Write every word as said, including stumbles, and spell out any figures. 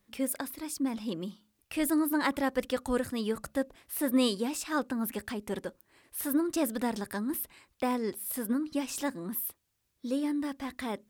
Ko'z asrash malhemi. Ko'zingizning atrofidagi qo'riqni yo'qotib, sizni yosh holatingizga qaytardi. Sizning jazbidorligingiz dal sizning yoshligingiz. Leonda faqat